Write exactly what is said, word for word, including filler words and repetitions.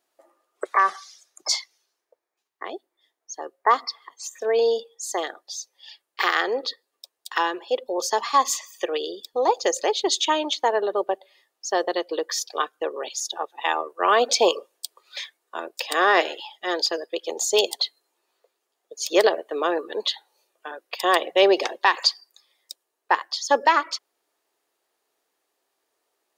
Bat. Okay, so bat has three sounds, and um, it also has three letters. Let's just change that a little bit so that it looks like the rest of our writing. Okay, and so that we can see it. It's yellow at the moment. Okay, there we go, bat. Bat. So bat